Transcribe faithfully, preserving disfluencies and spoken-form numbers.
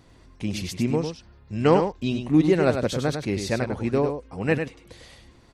que insistimos, no incluyen a las personas que se han acogido a un ERTE.